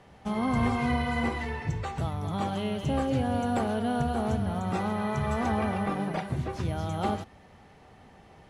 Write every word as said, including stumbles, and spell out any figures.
나에서 열어놔